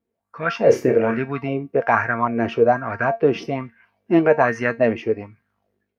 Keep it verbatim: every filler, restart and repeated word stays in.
کاش استقلالی بودیم، به قهرمان نشدن عادت داشتیم، اینقدر اذیت نمی‌شدیم.